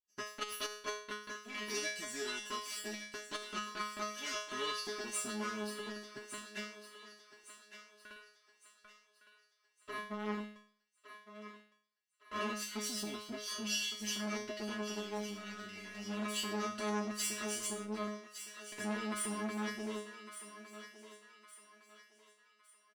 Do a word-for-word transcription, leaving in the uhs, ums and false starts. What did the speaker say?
حاسس مش مش مش عارف بكلمة دلوقتي معرفش برد على نفسي حاسس ان انا